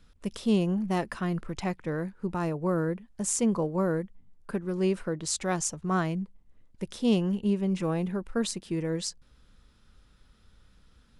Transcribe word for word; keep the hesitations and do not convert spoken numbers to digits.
The king, that kind protector, who by a word, a single word, could relieve her distress of mind, the king even joined her persecutors.